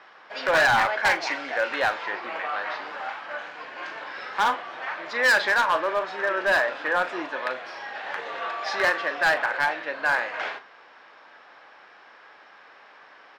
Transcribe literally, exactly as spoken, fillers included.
对啊，看起你的量决定没关系。好，你今天有学到好多东西，对不对？学到自己怎么系安全带、打开安全带。